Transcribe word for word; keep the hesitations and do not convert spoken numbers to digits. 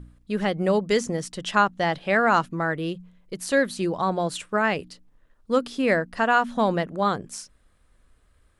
You had no business to chop that hair off, Marty. It serves you almost right. Look here, cut off home at once.